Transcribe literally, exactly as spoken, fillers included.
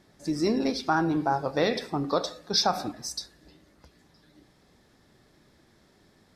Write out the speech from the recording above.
Die sinnlich wahrnehmbare Welt von Gott geschaffen ist.